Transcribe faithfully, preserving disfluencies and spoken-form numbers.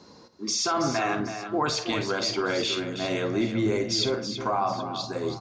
With some men, foreskin restoration may alleviate certain problems they